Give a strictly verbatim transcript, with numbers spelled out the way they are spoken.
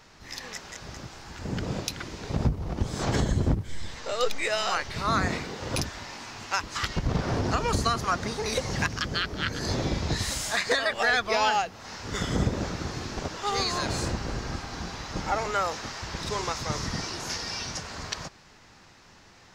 Oh God. Oh my God. I almost lost my beanie. I had to oh grab God. on. Jesus. I don't know. Which one am I from?